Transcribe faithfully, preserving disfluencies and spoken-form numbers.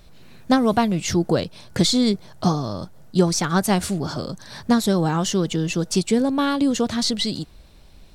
那如果伴侣出轨，可是呃有想要再复合，那所以我要说的就是说，解决了吗？例如说他是不是